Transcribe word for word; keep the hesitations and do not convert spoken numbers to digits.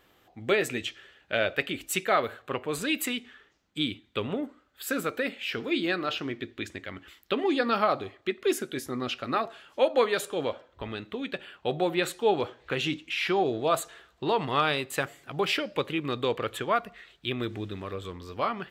безліч е, таких цікавих пропозицій, і тому все за те, що ви є нашими підписниками. Тому я нагадую, підписуйтесь на наш канал, обов'язково коментуйте, обов'язково кажіть, що у вас ламається, або що потрібно доопрацювати, і ми будемо разом з вами